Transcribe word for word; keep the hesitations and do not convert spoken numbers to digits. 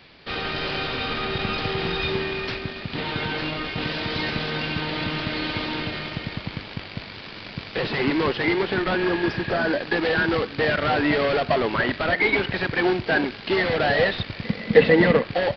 Seguimos, seguimos en Radio Musical de Verano de Radio La Paloma. Y para aquellos que se preguntan qué hora es, el señor O